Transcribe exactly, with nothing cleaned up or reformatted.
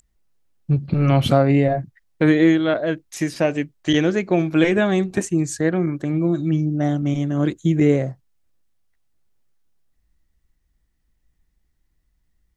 No sabía. Eh, la- eh, si- o sea, si- Siéndote completamente sincero, no tengo ni la menor idea.